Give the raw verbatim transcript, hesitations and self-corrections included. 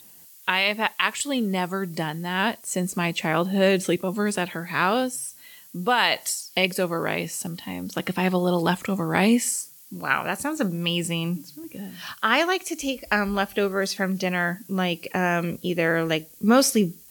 I have actually never done that since my childhood sleepovers at her house, but eggs over rice sometimes. Like if I have a little leftover rice. Wow, that sounds amazing. It's really good. I like to take um, leftovers from dinner, like um, either like mostly